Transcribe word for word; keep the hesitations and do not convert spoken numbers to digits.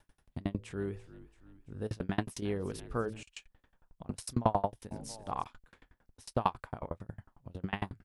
and in truth, this immense ear was perched on a small, thin stalk. The stalk, however, was a man.